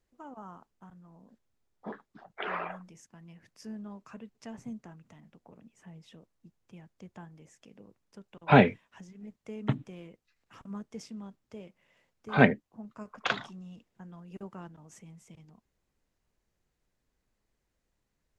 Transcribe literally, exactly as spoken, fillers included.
ヨガはあの何ですかね、普通のカルチャーセンターみたいなところに最初行ってやってたんですけど、ちょっと始めてみてハマってしまって、で、はい、本格的にあのヨガの先生の